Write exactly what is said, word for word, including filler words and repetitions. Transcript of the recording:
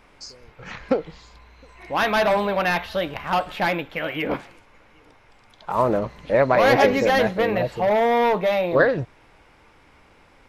Why am I the only one actually out trying to kill you? I don't know. Everybody. Where have you guys been this whole game? Where is?